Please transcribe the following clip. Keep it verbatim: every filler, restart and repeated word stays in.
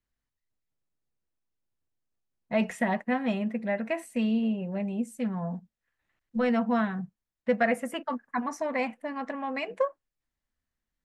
Exactamente, claro que sí, buenísimo. Bueno, Juan, ¿te parece si conversamos sobre esto en otro momento?